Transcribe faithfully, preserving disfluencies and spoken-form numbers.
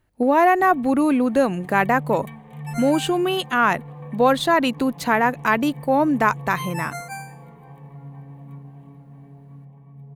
ᱳᱭᱟᱨᱟᱱᱟ ᱵᱩᱨᱩ ᱞᱩᱫᱟᱢ ᱜᱟᱰᱟ ᱠᱚ ᱢᱳᱣᱥᱩᱢᱤ ᱟᱨ ᱵᱚᱨᱥᱟ ᱨᱤᱛᱩ ᱪᱷᱟᱰᱟ ᱟᱹᱰᱤ ᱠᱚᱢ ᱫᱟᱜᱽ ᱛᱟᱦᱮᱸᱱᱟ ᱾